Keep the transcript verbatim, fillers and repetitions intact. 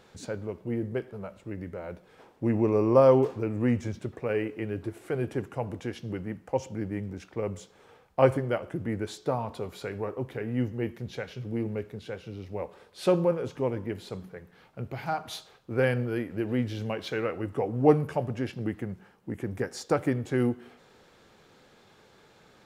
Said, look, we admit that that's really bad. We will allow the regions to play in a definitive competition with the, possibly the English clubs. I think that could be the start of saying, right, okay, you've made concessions, we'll make concessions as well. Someone has got to give something. And perhaps then the, the regions might say, right, we've got one competition we can, we can get stuck into.